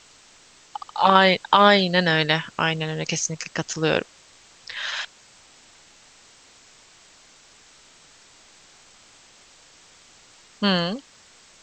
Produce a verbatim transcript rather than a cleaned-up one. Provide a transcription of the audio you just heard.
Ay aynen öyle. Aynen öyle. Kesinlikle katılıyorum. Hı.